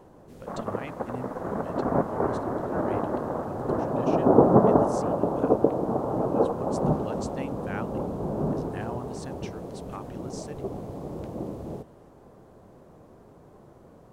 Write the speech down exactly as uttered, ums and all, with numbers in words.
but time and improvement almost obliterated both the tradition and the scenic valley. What was once the bloodstained valley is now in the center of this populous city.